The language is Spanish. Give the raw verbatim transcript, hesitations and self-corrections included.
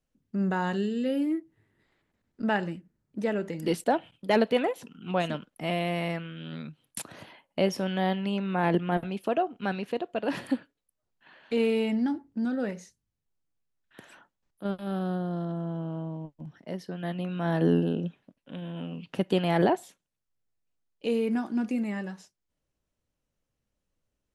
Vale, vale, ya lo tengo. ¿Listo? ¿Ya lo tienes? Sí, Bueno, em, es un animal mamífero, mamífero, perdón. Eh, no, no lo es. Ah, es un animal mm, que tiene alas. Eh, no, no tiene alas.